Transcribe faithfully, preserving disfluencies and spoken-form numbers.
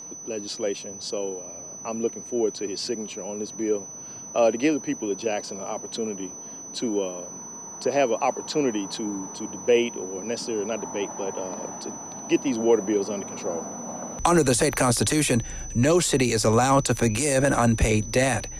legislation. So uh, I'm looking forward to his signature on this bill uh, to give the people of Jackson an opportunity to uh, to have an opportunity to to debate, or necessarily not debate, but uh, to get these water bills under control. Under the state constitution, no city is allowed to forgive an unpaid debt.